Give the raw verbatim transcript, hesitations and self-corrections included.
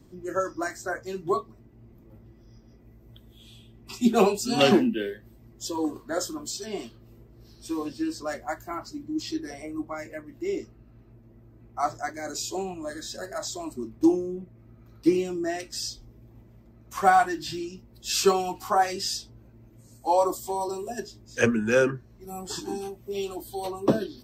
You heard Black Star in Brooklyn. You know what I'm saying? Legendary. So that's what I'm saying. So it's just like I constantly do shit that ain't nobody ever did. I, I got a song, like I said, I got songs with Doom, D M X, Prodigy, Sean Price, all the fallen legends. Eminem. You know what I'm saying? He ain't no fallen legend.